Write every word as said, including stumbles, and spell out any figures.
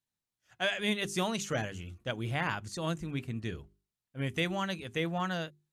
I mean, it's the only strategy that we have. It's the only thing we can do. I mean, if they want to, if they want to